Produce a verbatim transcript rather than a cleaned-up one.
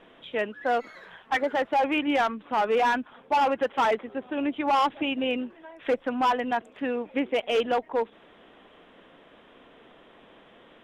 So, like I said, so I really am sorry, and what I would advise is as soon as you are feeling fit and well enough to visit a local